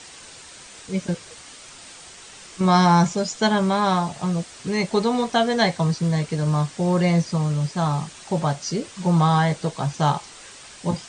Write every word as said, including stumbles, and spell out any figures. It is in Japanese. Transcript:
味噌まあ、そしたらまあ、あのね、子供食べないかもしれないけど、まあ、ほうれん草のさ、小鉢、ごま和えとかさ、おひ